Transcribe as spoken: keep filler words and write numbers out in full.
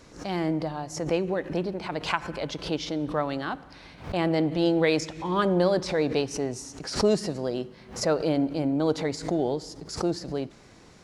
And uh, so they weren't, they didn't have a Catholic education growing up, and then being raised on military bases exclusively, so in, in military schools exclusively.